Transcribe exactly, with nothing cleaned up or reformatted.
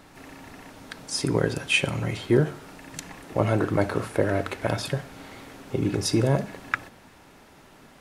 Let's see, where is that shown? Right here. one hundred microfarad capacitor. Maybe you can see that.